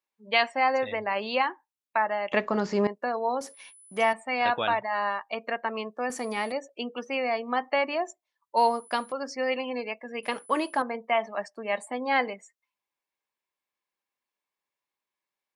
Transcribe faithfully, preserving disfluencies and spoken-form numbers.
ya sea desde Sí. la I A para el reconocimiento de voz, ya Tal sea cual. para el tratamiento de señales, inclusive hay materias o campos de estudio de la ingeniería que se dedican únicamente a eso, a estudiar señales.